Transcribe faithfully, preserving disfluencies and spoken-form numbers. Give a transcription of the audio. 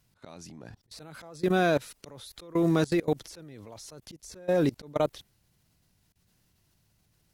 nacházíme? My se nacházíme v prostoru mezi obcemi Vlasatice, Litobratří